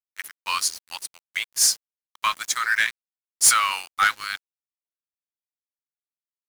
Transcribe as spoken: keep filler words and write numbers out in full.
if it closed multiple weeks above the two hundred day. So I would